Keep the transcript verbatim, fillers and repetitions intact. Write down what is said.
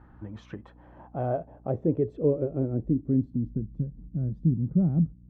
Street. Uh, I think it's, uh, I think, for instance, that uh, uh, Stephen Crabbe